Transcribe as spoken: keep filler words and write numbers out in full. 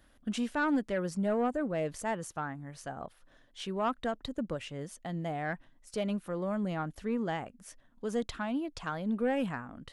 When she found that there was no other way of satisfying herself, she walked up to the bushes, and there, standing forlornly on three legs, was a tiny Italian greyhound.